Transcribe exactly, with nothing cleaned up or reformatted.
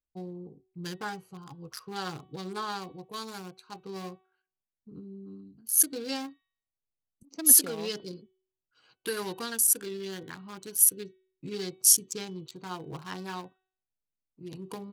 我没办法，我出来了，我那我关了差不多，嗯，四个月这么四个久？月的对，我关了四个月，然后这四个月期间，你知道我还要员工